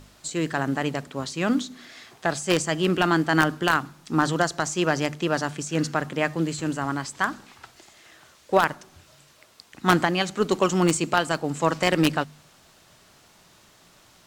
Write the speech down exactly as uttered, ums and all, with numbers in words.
i calendari d'actuacions. Tercer, seguir implementant el pla mesures passives i actives eficients per crear condicions de benestar. Quart, mantenir els protocols municipals de confort tèrmic